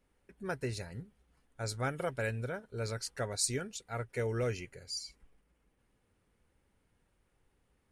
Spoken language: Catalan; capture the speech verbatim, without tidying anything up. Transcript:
Aquest mateix any es van reprendre les excavacions arqueològiques.